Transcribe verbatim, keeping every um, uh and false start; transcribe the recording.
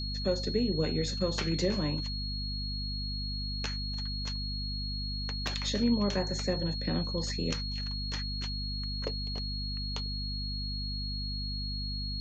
supposed to be, what you're supposed to be doing. Should be more about the Seven of Pentacles here.